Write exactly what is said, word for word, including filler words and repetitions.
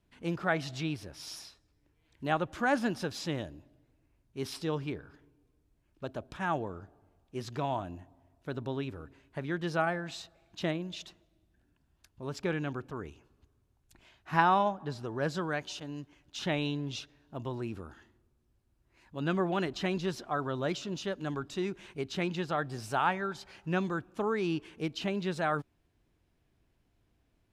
in Christ Jesus. Now the presence of sin is still here, but the power is gone for the believer. Have your desires changed? Well, let's go to number three. How does the resurrection change a believer? Well, number one, it changes our relationship. Number two, it changes our desires. Number three, it changes our